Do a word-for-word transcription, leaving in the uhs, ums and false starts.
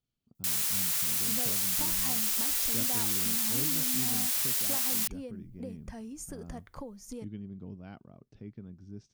Vậy phép hành bát chánh đạo nói nôm na là hành thiền để thấy sự thật khổ diệt.